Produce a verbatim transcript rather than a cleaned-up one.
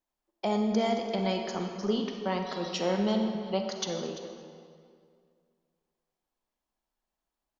ended in a complete Franco-German victory.